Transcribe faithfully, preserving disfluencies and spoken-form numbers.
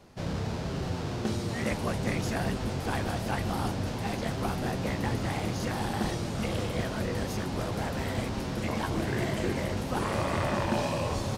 Liquidation, cyber, cyber, agent propagandization, the evolution programming, the operating fire.